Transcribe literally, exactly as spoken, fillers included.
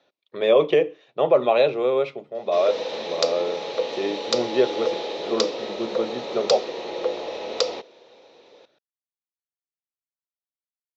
Mais OK. Non, bah, le mariage, ouais, ouais, je comprends. Bah, ouais, de toute façon, bah, heu, c'est tout le monde dit à chaque fois, c'est toujours le plus beau de votre vie, le plus important.